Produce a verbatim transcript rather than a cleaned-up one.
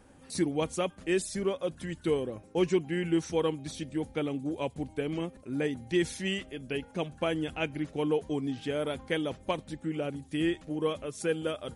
sur WhatsApp et sur Twitter. Aujourd'hui, le forum du studio Kalangou a pour thème les défis des campagnes agricoles au Niger. Quelle particularité pour celles